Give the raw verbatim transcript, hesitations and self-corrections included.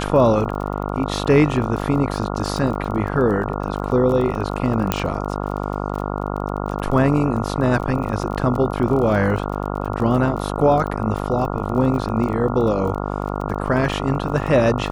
next followed, each stage of the Phoenix's descent could be heard as clearly as cannon shots. The twanging and snapping as it tumbled through the wires, a drawn-out squawk and the flop of wings in the air below, the crash into the hedge,